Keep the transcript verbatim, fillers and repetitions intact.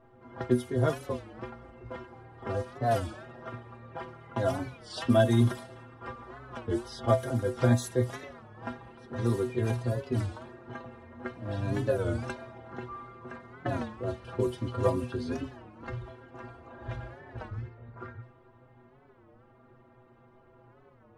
which we have to like that. Yeah, it's muddy, it's hot under plastic, it's a little bit irritating, and uh, yeah, about fourteen kilometers in.